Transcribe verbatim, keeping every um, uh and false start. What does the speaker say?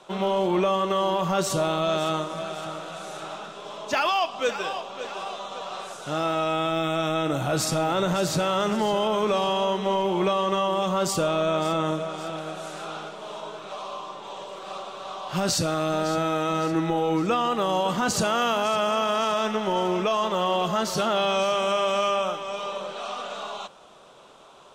مولانا حسن جواب بده حسن حسن مولا مولانا حسن حسن مولانا حسن مولانا حسن